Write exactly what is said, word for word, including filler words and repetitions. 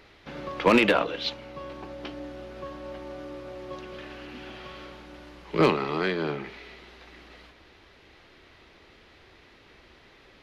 Twenty dollars. Well, now, I, uh...